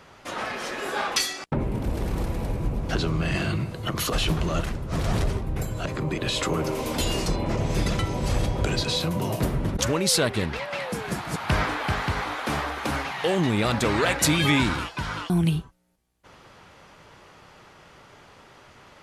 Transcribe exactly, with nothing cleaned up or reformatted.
As a man, I'm flesh and blood. I can be destroyed. But as a symbol... twenty-second. Only on DirecTV. Oni.